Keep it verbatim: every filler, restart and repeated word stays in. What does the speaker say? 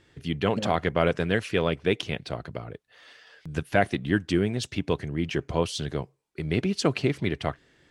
If you don't yeah. talk about it, then they feel like they can't talk about it. The fact that you're doing this, people can read your posts and go, maybe it's okay for me to talk